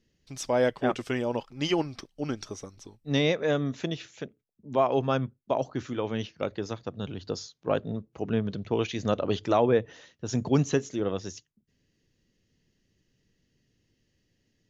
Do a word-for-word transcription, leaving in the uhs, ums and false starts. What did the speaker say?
Eine Zweierquote ja. finde ich auch noch nie un- uninteressant. So. Nee, ähm, finde ich, find, war auch mein Bauchgefühl, auch wenn ich gerade gesagt habe, natürlich, dass Brighton Probleme mit dem Tore-Schießen hat, aber ich glaube, das sind grundsätzlich, oder was ist